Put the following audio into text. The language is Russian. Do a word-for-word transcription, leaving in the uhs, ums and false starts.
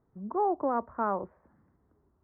Go Clubhouse!